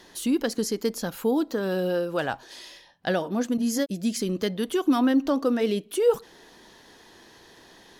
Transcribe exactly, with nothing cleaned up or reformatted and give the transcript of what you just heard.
su parce que c'était de sa faute, euh, voilà. Alors moi je me disais, il dit que c'est une tête de Turc, mais en même temps comme elle est turque,